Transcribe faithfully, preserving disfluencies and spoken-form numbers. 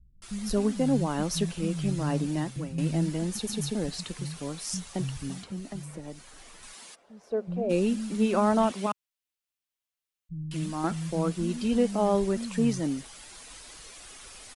So within a while Sir Kay came riding that way, and then Sir Cerberus took his horse and came to him and said, Sir Kay, ye are not wise, mark, for he dealeth all with treason.